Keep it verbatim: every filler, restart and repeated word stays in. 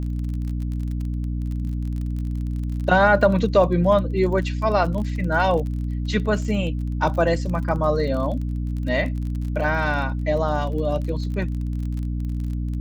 Tá, tá muito top, mano. E eu vou te falar, no final, tipo assim, aparece uma camaleão, né? Pra ela, ela ter um super